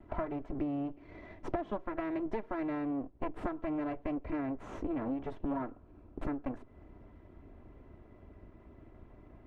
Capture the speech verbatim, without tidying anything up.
party to be special for them and different, and it's something that I think parents, you know, you just want something